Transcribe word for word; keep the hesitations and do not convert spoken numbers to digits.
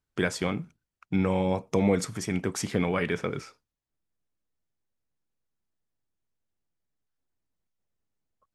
respiración, no tomo el suficiente oxígeno o aire, ¿sabes?